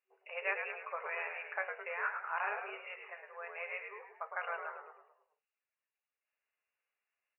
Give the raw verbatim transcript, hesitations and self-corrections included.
eraginkorrean ikastea ahalbidetzen duen eredu bakarra da.